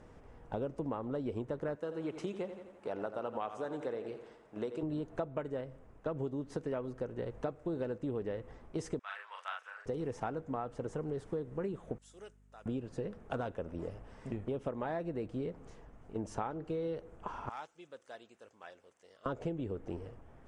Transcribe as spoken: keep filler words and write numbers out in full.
अगर तो मामला यहीं तक रहता है तो ये ठीक है कि अल्लाह ताला मुआवजा नहीं करेंगे, लेकिन ये कब बढ़ जाए, कब हुदूद से तजावुज़ कर जाए, कब कोई गलती हो जाए, इसके बारे में मुहतात रहना चाहिए। रिसालत में आप सल्लल्लाहु अलैहि वसल्लम ने इसको एक बड़ी खूबसूरत ताबीर से अदा कर दिया है। ये फरमाया कि देखिए, इंसान के हाथ भी बदकारी की तरफ माइल होते हैं, आंखें भी होती हैं,